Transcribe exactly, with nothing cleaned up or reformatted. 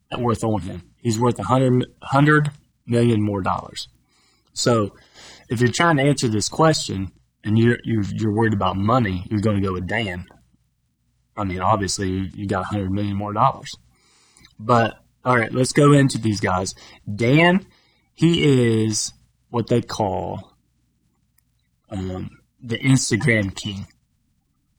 worth on him. He's worth a hundred hundred million more dollars. So if you're trying to answer this question and you're you're, you're worried about money, you're going to go with Dan. I mean, obviously you, you got a hundred million more dollars. But all right, let's go into these guys. Dan, he is what they call um, the Instagram king.